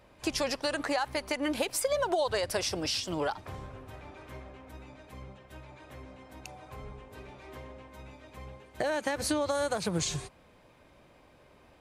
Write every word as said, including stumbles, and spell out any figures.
Ki çocukların kıyafetlerinin hepsini mi bu odaya taşımış Nuran? Evet, hepsini odaya taşımış.